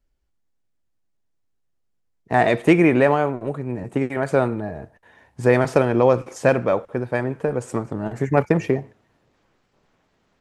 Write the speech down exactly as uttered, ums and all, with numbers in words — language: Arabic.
يعني بتجري اللي هي ميه ممكن تجري مثلا، آه، زي مثلا اللي هو السرب او كده، فاهم انت؟ بس ما ما فيش ميه بتمشي يعني.